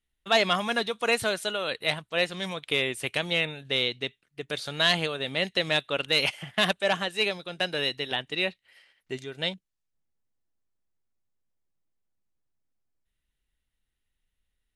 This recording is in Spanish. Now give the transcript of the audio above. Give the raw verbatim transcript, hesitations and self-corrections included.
Vaya, más o menos yo por eso, solo, es por eso mismo que se cambian de, de, de personaje o de mente, me acordé. Pero ajá, sígueme contando de, de la anterior, de Your Name.